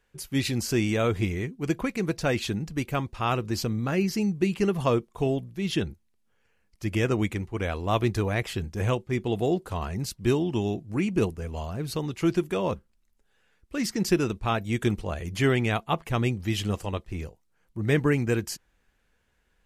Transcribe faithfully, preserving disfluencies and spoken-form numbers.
It's Vision C E O here with a quick invitation to become part of this amazing beacon of hope called Vision. Together we can put our love into action to help people of all kinds build or rebuild their lives on the truth of God. Please consider the part you can play during our upcoming Vision-a-thon appeal, remembering that it's